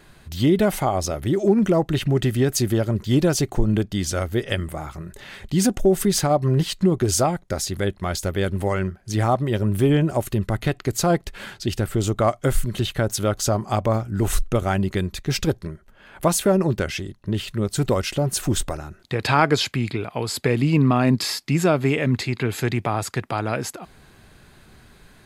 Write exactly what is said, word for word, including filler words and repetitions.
Jeder Faser, wie unglaublich motiviert sie während jeder Sekunde dieser W M waren. Diese Profis haben nicht nur gesagt, dass sie Weltmeister werden wollen, sie haben ihren Willen auf dem Parkett gezeigt, sich dafür sogar öffentlichkeitswirksam, aber luftbereinigend gestritten. Was für ein Unterschied, nicht nur zu Deutschlands Fußballern. Der Tagesspiegel aus Berlin meint, dieser W M-Titel für die Basketballer ist ab.